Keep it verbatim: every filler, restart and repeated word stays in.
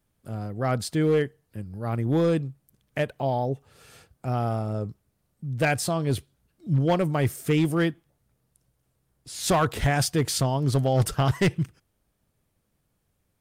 uh, Rod Stewart and Ronnie Wood et al. Uh, that song is one of my favorite sarcastic songs of all time.